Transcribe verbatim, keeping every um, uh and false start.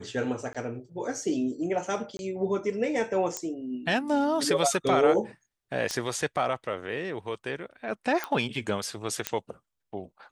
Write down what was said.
tiveram uma sacada muito boa. Assim, engraçado que o roteiro nem é tão assim. É não, se você parar. É, se você parar pra ver, o roteiro é até ruim, digamos, se você for por,